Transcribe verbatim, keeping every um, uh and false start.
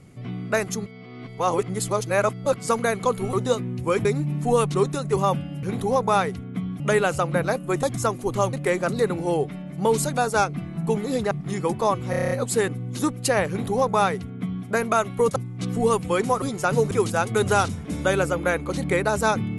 Đèn trung và hối dòng đèn con thú đối tượng với tính phù hợp đối tượng tiểu học, hứng thú học bài. Đây là dòng đèn led với thách dòng phổ thông thiết kế gắn liền đồng hồ, màu sắc đa dạng cùng những hình ảnh như gấu con hay ốc sên giúp trẻ hứng thú học bài. Đèn bàn Pro phù hợp với mọi hình dáng gồm kiểu dáng đơn giản. Đây là dòng đèn có thiết kế đa dạng